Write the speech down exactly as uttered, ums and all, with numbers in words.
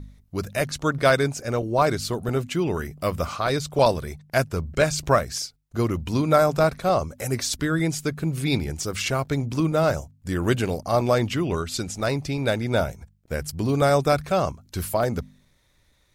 with expert guidance and a wide assortment of jewelry of the highest quality at the best price. Go to Blue Nile dot com and experience the convenience of shopping Blue Nile, the original online jeweler since nineteen ninety-nine. That's Blue Nile dot com to find the